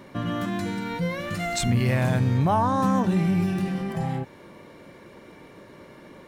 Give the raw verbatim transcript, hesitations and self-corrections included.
It's me and Molly